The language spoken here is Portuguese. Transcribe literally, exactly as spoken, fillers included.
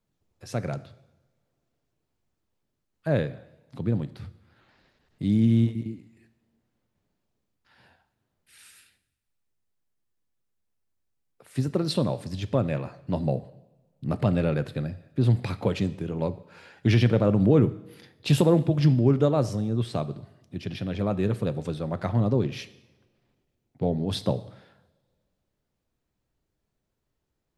É sagrado. É, combina muito. E fiz a tradicional, fiz a de panela, normal. Na panela elétrica, né? Fiz um pacote inteiro logo. Eu já tinha preparado o molho. Tinha sobrado um pouco de molho da lasanha do sábado. Eu tinha deixado na geladeira. Falei, ah, vou fazer uma macarronada hoje. Pro almoço e tal.